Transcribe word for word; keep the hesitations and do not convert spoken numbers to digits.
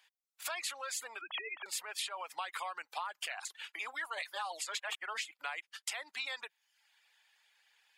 Thanks for listening to the Jason Smith Show with Mike Harmon podcast. We're at Val's night, ten p.m. to...